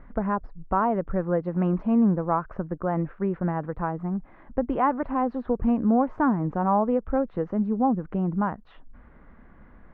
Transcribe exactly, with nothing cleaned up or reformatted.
perhaps buy the privilege of maintaining the rocks of the glen free from advertising, but the advertisers will paint more signs on all the approaches, and you won't have gained much.